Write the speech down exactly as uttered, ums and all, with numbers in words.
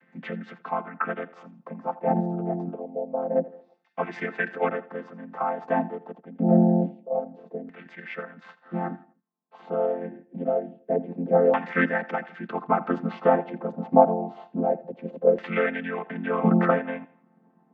in terms of carbon credits and things like that, so that's a little more minor. Obviously, a fifth audit, there's an entire standard that's been developed on sustainability assurance. Yeah. So, you know, that you can carry on through that. Like if you talk about business strategy, business models, like that you're supposed to learn in your in your training.